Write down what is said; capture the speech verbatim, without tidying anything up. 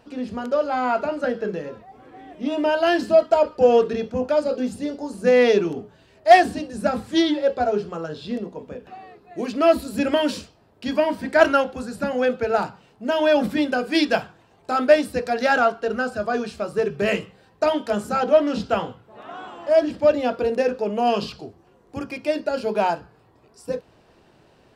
Que nos mandou lá, estamos a entender? E Malange só está podre por causa dos cinco zero. Esse desafio é para os malanginos, companheiro. Os nossos irmãos que vão ficar na oposição ao M P L A, não é o fim da vida. Também, se calhar, a alternância vai os fazer bem. Estão cansados ou não estão? Eles podem aprender conosco, porque quem está a jogar... Se...